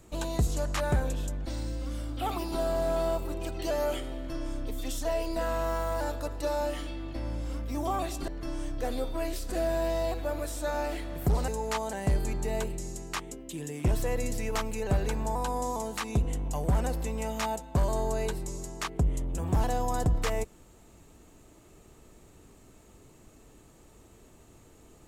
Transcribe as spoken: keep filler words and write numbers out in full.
It's your turn. I'm in love with your girl. If you say nah, I could die. You always got your bracelet by my side. Phone you wanna every day. Kile yo said easy wangila limosi. I wanna stay in your heart always, no matter what day.